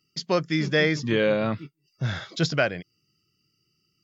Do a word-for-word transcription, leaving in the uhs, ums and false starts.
Facebook these days. Yeah. Just about any.